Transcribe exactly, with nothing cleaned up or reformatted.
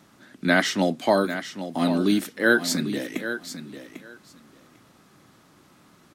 National Park, National Park on Leif Erikson Day. Erikson Day.